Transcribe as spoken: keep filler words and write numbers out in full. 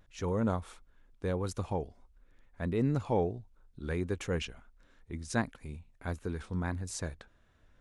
Sure enough, there was the hole, and in the hole lay the treasure, exactly as the little man had said.